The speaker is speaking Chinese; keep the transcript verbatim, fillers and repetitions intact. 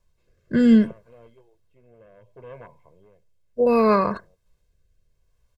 嗯，后来呢又进入了互联网行业，然后哇，